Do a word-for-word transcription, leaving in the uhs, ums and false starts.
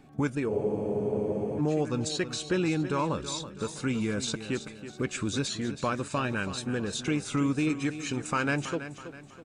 With the more than six billion dollars, the three-year Sukuk, which was issued by the Finance Ministry through the Egyptian Financial